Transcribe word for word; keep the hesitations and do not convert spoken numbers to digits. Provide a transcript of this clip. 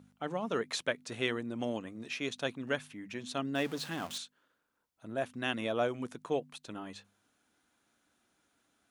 I rather expect to hear in the morning that she has taken refuge in some neighbour's house, and left Nanny alone with the corpse tonight.